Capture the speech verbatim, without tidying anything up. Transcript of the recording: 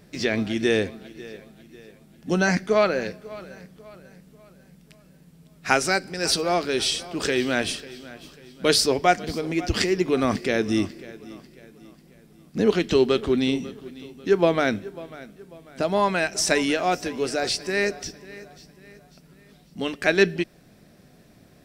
جنگیده، گناهکاره. حضرت میره سراغش تو خیمهش، باش صحبت میکنه، میگه تو خیلی گناه کردی، نمیخوای توبه کنی؟ بیا با من، تمام سیئات گذشته منقلب